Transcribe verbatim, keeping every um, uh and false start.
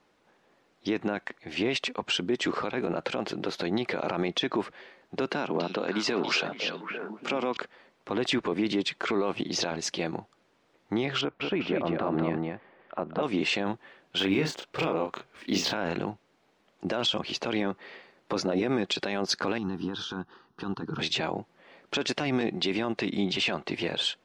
Jednak wieść o przybyciu chorego na tron dostojnika Aramejczyków dotarła do Elizeusza. Prorok polecił powiedzieć królowi izraelskiemu: niechże przyjdzie on do mnie, a dowie się, że jest prorok w Izraelu. Dalszą historię poznajemy, czytając kolejne wiersze piątego rozdziału. Przeczytajmy dziewiąty i dziesiąty wiersz.